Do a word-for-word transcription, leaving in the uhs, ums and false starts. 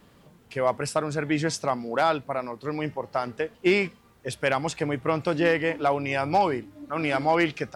que va a prestar un servicio extramural, para nosotros es muy importante, y esperamos que muy pronto llegue la unidad móvil, una unidad móvil que